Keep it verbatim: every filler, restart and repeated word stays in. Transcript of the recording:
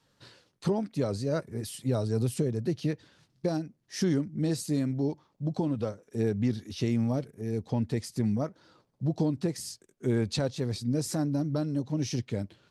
Prompt yaz ya yaz ya da söyle de ki ben şuyum, mesleğim bu, bu konuda e, bir şeyim var, e, kontekstim var. Bu konteks e, çerçevesinde senden benle konuşurken